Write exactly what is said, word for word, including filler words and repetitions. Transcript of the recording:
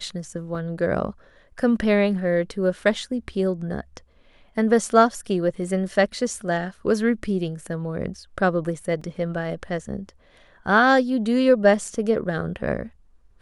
freshness of one girl, comparing her to a freshly peeled nut, and Veslovsky, with his infectious laugh, was repeating some words, probably said to him by a peasant. Ah, you do your best to get round her.